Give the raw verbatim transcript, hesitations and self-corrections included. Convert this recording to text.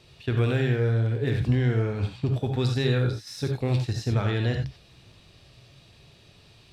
Pied Bonneuil euh, est venu euh, nous proposer euh, ce conte et ces marionnettes.